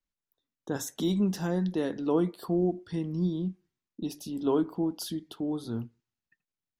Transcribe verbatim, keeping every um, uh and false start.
Das Gegenteil der Leukopenie ist die Leukozytose.